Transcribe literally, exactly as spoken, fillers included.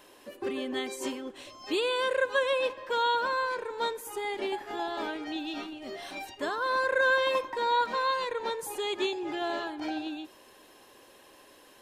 Приносил первый карман с орехами, второй карман с деньгами.